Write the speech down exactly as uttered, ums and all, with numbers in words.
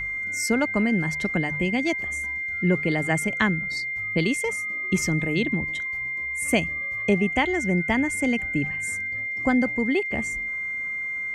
Solo comen más chocolate y galletas, lo que las hace ambos felices y sonreír mucho. C. Evitar las ventanas selectivas. Cuando publicas,